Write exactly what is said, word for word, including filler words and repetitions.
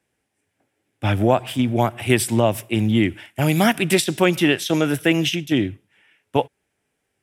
by what he wants, his love in you. Now, he might be disappointed at some of the things you do, but